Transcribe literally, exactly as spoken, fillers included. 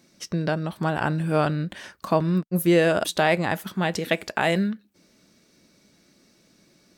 dann nochmal anhören kommen. Wir steigen einfach mal direkt ein.